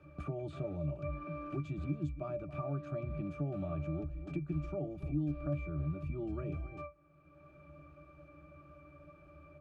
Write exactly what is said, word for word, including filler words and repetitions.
Control solenoid, which is used by the powertrain control module to control fuel pressure in the fuel rail.